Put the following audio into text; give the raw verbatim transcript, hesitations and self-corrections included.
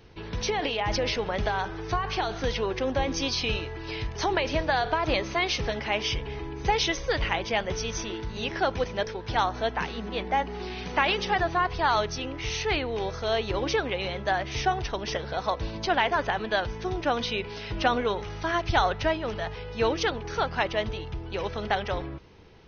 这里啊，就是我们的发票自助终端机区域。从每天的八点三十分开始，三十四台这样的机器一刻不停的吐票和打印面单，打印出来的发票经税务和邮政人员的双重审核后，就来到咱们的封装区，装入发票专用的邮政特快专递邮封当中。